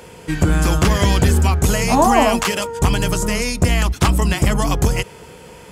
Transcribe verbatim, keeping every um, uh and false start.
The world is my playground. Get up, I'ma never stay down. I'm from the era of putting